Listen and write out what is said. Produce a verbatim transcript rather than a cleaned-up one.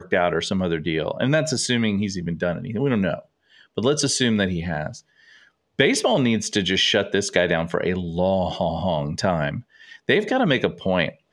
out or some other deal. And that's assuming he's even done anything. We don't know. But let's assume that he has. Baseball needs to just shut this guy down for a long time. They've got to make a point